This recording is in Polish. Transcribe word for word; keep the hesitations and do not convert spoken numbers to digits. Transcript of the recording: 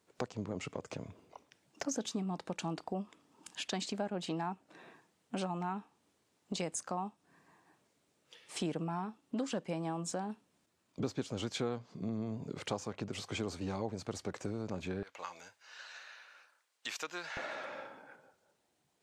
takim byłem przypadkiem. To zaczniemy od początku. Szczęśliwa rodzina, żona, dziecko, firma, duże pieniądze. Bezpieczne życie w czasach, kiedy wszystko się rozwijało, więc perspektywy, nadzieje, plany. I wtedy